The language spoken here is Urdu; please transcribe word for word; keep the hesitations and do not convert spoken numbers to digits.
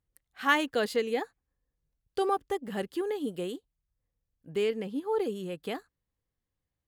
ہائے کوشلیہ، تم اب تک گھر کیوں نہیں گئی؟ دیر نہیں ہو رہی ہے کیا؟